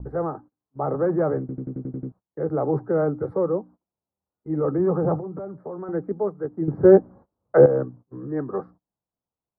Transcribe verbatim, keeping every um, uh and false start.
que se llama Marbella Aventura, que es la búsqueda del tesoro, y los niños que se apuntan forman equipos de quince eh, miembros.